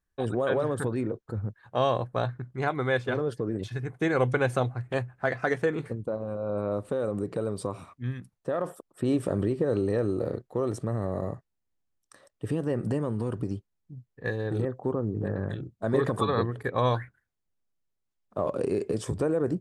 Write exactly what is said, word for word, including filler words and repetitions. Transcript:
وانا وأنا مش فاضي لك. اه ف يا عم ماشي يا وانا عم. مش فاضي لك. شتمتني ربنا يسامحك. حاجه حاجه تاني. انت فعلا بتتكلم صح. مم. تعرف في في امريكا اللي هي الكرة اللي اسمها، اللي فيها دايما, دايما ضرب دي، اللي هي ال- الكرة ال- كرة الامريكان القدم فوتبول. الأمريكية اه. اه إيه- شفتها اللعبة دي؟